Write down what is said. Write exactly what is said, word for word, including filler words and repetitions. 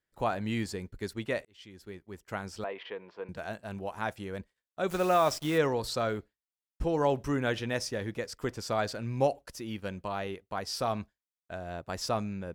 quite amusing because we get issues with, with translations and uh, and what have you. And over the last year or so, poor old Bruno Genesio, who gets criticised and mocked even by by some uh, by some uh,